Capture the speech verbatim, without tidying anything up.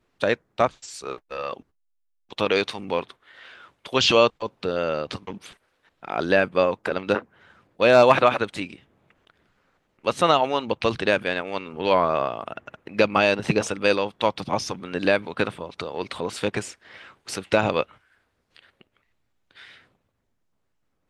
ساعتها تعرف بطريقتهم برضه. تخش بقى تقعد آه، تضرب على اللعب بقى والكلام ده، وهي واحدة واحدة بتيجي. بس أنا عموما بطلت لعب يعني، عموما الموضوع آه، جاب معايا نتيجة سلبية، لو بتقعد تتعصب من اللعب وكده، فقلت قلت خلاص فاكس وسبتها بقى.